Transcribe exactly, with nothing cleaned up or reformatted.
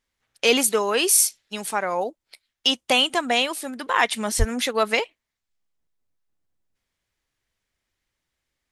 Eles dois em um farol. E tem também o filme do Batman. Você não chegou a ver?